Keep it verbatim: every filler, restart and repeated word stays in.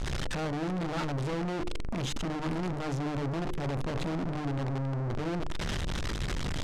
تمام اعضای اجتماعی و زندگی طرفات این